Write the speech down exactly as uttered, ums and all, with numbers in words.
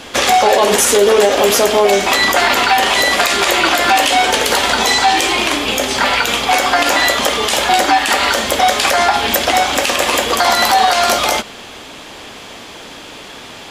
Oh, I'm still doing it. I'm so pony.